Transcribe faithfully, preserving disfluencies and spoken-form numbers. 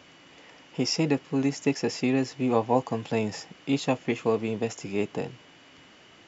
he said the police takes a serious view of all complaints each of which will be investigated